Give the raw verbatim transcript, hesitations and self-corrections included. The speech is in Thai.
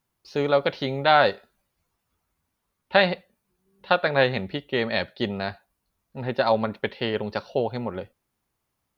ซื้อแล้วก็ทิ้งได้ ถ้า ถ้าแตงไทยเห็นพี่เกมแอบกินนะ แตงไทยจะเอามันไปเทลงชักโครกให้หมดเลย